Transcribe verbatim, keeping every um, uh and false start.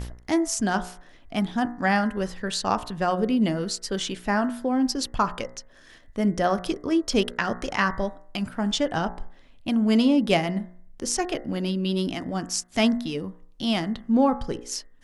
and snuff and hunt round with her soft velvety nose till she found Florence's pocket, then delicately take out the apple and crunch it up, and whinny again, the second whinny meaning at once thank you and more please.